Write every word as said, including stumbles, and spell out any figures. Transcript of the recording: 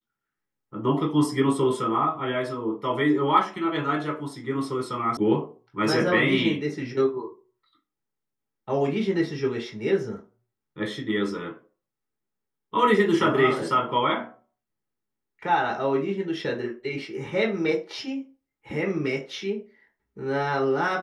Nunca conseguiram solucionar. Aliás, eu, talvez, eu acho que na verdade já conseguiram solucionar, mas, mas é a bem... origem desse jogo, a origem desse jogo é chinesa? É chinesa, é. A origem do xadrez, ah, tu é... sabe qual é? Cara, a origem do xadrez remete, remete na, lá